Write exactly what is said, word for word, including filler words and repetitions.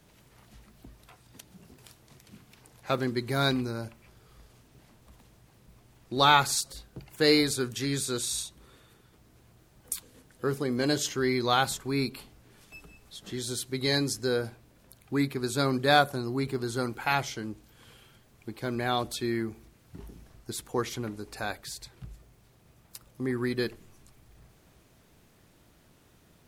Having begun the last phase of Jesus' earthly ministry last week, as Jesus begins the week of his own death and the week of his own passion, we come now to this portion of the text. Let me read it.